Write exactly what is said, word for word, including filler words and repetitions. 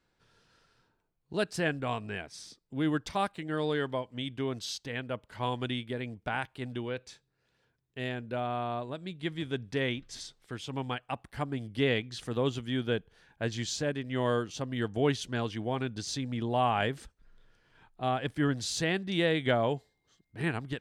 Let's end on this. We were talking earlier about me doing stand-up comedy, getting back into it. And uh, let me give you the dates for some of my upcoming gigs. For those of you that, as you said in your some of your voicemails, you wanted to see me live. Uh, if you're in San Diego, man, I'm getting